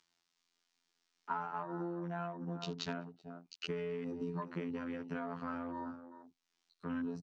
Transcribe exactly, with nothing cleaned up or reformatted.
a una muchacha que dijo que ella había trabajado con el